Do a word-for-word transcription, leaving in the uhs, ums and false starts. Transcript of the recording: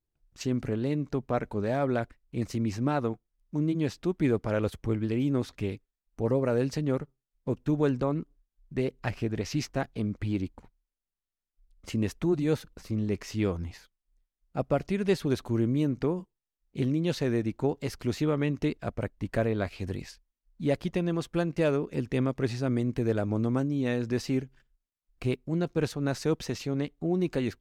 Siempre lento, parco de habla, ensimismado, un niño estúpido para los pueblerinos que, por obra del Señor, obtuvo el don de ajedrecista empírico. Sin estudios, sin lecciones. A partir de su descubrimiento, el niño se dedicó exclusivamente a practicar el ajedrez. Y aquí tenemos planteado el tema precisamente de la monomanía, es decir, que una persona se obsesione única y